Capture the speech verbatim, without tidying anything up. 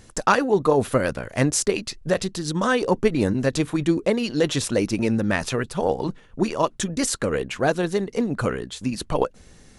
I will go further and state that it is my opinion that if we do any legislating in the matter at all, we ought to discourage rather than encourage these poets.